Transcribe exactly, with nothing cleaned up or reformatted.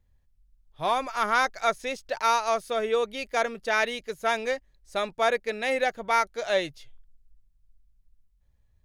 हम अहाँक अशिष्ट आ असहयोगी कर्मचारीक सङ्ग सम्पर्क नहि रखबाक अछि।